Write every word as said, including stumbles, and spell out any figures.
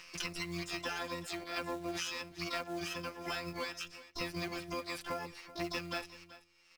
Continue to dive into evolution, the evolution of language. His newest book is called Be the Best.